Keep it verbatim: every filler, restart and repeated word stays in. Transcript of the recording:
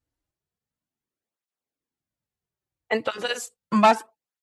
Entonces, vas